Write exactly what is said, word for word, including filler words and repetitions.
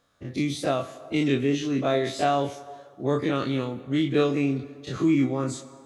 and do stuff individually by yourself, working on, you know, rebuilding to who you once